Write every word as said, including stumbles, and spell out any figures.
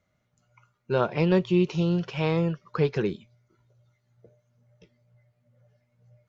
The energy thing came quickly.